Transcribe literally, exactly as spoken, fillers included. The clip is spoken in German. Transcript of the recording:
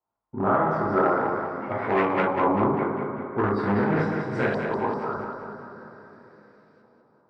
Nein zu sagen erfordert manchmal Mut oder zumindest Selbstbewusstsein.